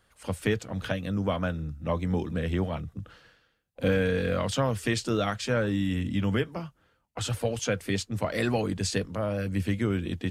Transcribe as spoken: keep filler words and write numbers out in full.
fra Fed omkring, at nu var man nok i mål med at hæve renten. Øh, og så festede aktier i, i november, og så fortsatte festen for alvor i december. Vi fik jo et, et